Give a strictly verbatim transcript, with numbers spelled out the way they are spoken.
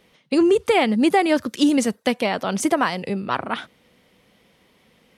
Niin miten, miten jotkut ihmiset tekee ton? Sitä mä en ymmärrä.